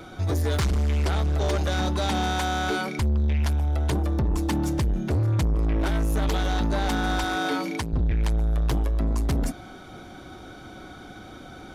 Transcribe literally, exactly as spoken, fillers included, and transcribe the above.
nakondaga